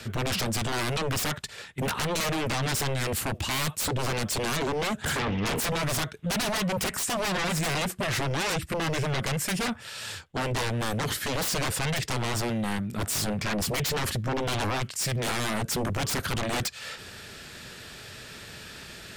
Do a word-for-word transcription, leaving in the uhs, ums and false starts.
Bundesstaat Südtirol gesagt, in Anlehnung damals an ihren Fauxpas zu dieser Nationalhymne, hat sie mal gesagt, wenn ich mal den Text nochmal weiß, ihr helft mir schon, ne? Ich bin noch nicht immer ganz sicher. Und ähm, noch viel lustiger fand ich, da war so ein, äh, hat so ein kleines Mädchen auf die Bühne mal geholt, sieben Jahre alt, zum Geburtstag gratuliert.